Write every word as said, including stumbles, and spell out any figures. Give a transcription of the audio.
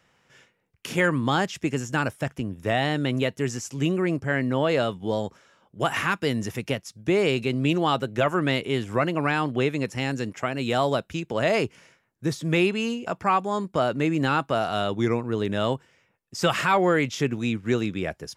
care much because it's not affecting them. And yet there's this lingering paranoia of, well, what happens if it gets big? And meanwhile, the government is running around waving its hands and trying to yell at people, hey, this may be a problem, but maybe not, but uh, we don't really know. So how worried should we really be at this